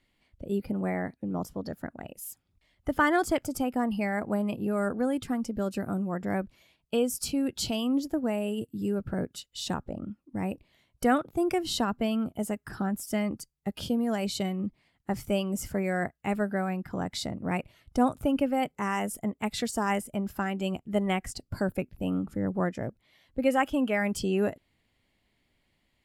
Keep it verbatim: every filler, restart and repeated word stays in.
that you can wear in multiple different ways. The final tip to take on here when you're really trying to build your own wardrobe is to change the way you approach shopping, right? Don't think of shopping as a constant accumulation of things for your ever-growing collection, right? Don't think of it as an exercise in finding the next perfect thing for your wardrobe, because I can guarantee you